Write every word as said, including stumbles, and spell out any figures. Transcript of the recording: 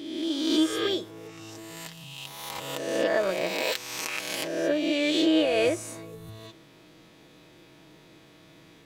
Sweet. Okay. So here she is.